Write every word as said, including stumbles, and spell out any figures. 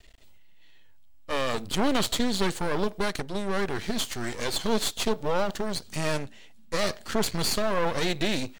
Uh, join us Tuesday for a look back at Blue Raider history as hosts Chip Walters and at Chris Massaro A D